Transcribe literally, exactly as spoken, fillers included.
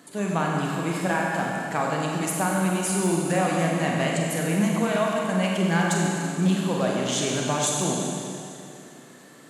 To je van njihovih vrata, kao da njihovi stanovi nisu deo jedne veće celine koja je opet na neki način njihova jer žive baš tu.